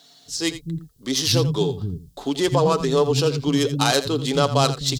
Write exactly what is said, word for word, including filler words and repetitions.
বিশেষজ্ঞ খুঁজে পাওয়া দেহাবশেষগুলির আয়ত জিনা পার্ক